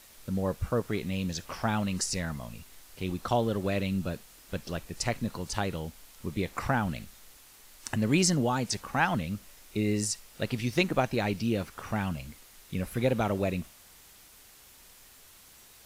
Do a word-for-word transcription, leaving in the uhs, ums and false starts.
the more appropriate name is a crowning ceremony. Okay, we call it a wedding, but, but like the technical title would be a crowning. And the reason why it's a crowning is, like, if you think about the idea of crowning, you know, forget about a wedding